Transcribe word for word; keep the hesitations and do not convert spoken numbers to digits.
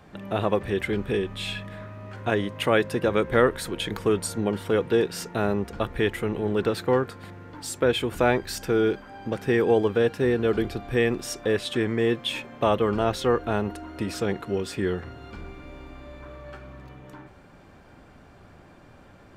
I have a Patreon page. I try to give out perks, which includes monthly updates and a patron-only Discord. Special thanks to Matteo Olivetti, Nerdington Paints, S J Mage, Bador Nasser, and Desync was here.